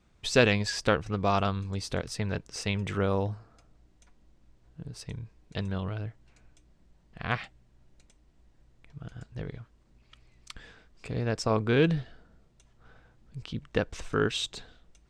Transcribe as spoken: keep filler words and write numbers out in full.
settings, start from the bottom, we start seeing that the same drill, the same end mill rather. Ah, come on, there we go. Okay, that's all good. Keep depth first.